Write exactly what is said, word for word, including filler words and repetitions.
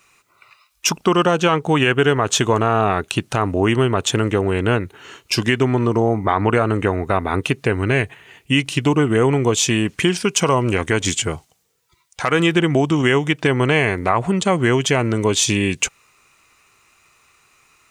축도를 하지 않고 예배를 마치거나 기타 모임을 마치는 경우에는 주기도문으로 마무리하는 경우가 많기 때문에 이 기도를 외우는 것이 필수처럼 여겨지죠. 다른 이들이 모두 외우기 때문에 나 혼자 외우지 않는 것이